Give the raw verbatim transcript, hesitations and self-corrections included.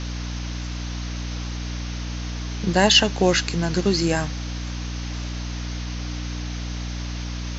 даша кошкина друзья